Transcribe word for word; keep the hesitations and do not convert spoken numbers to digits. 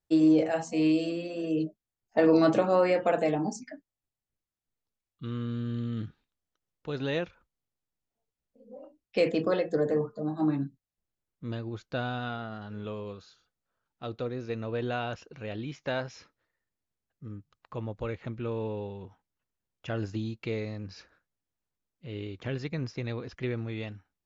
Y así, ¿algún otro hobby aparte de la música? Mm, pues leer. ¿Qué tipo de lectura te gusta más o menos? Me gustan los autores de novelas realistas, mm, como por ejemplo Charles Dickens. Eh, Charles Dickens tiene, escribe muy bien.